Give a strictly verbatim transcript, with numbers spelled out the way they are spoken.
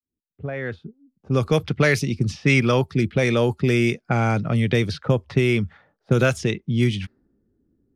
players to look up to, players that you can see locally, play locally and on your Davis Cup team. So that's a huge